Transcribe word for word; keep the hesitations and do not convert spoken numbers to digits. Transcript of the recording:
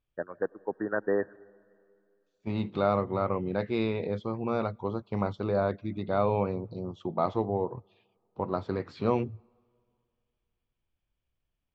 Ya no sé tú qué opinas de eso. Sí, claro, claro. Mira que eso es una de las cosas que más se le ha criticado en, en su paso por, por la selección.